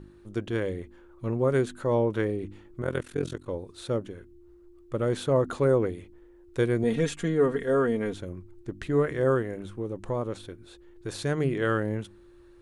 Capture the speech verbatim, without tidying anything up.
of the day on what is called a metaphysical subject. But I saw clearly that in the history of Arianism, the pure Arians were the Protestants, the semi-Arians